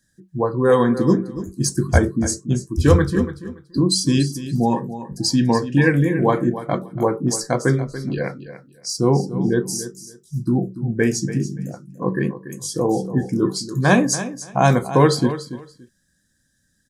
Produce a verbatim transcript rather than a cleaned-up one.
What we are going to do is to hide this input geometry to see it more, to see more clearly what it what is happening here. So let's do basically that. Okay, so it looks nice, and of course, it,